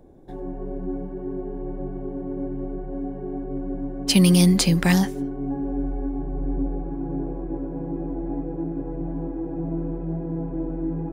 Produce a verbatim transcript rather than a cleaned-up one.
Tuning into breath.